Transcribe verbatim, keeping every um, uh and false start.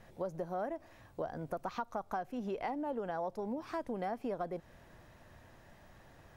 وازدهار، وأن تتحقق فيه آمالنا وطموحاتنا في غد.